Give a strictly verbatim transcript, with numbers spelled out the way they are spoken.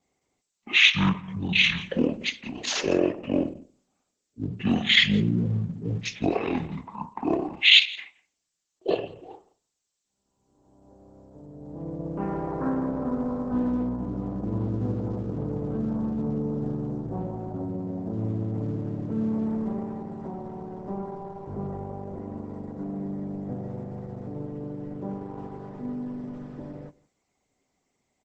Es liegt Musik uns der Vater und der Sohn und der Heilige Geist. Amen.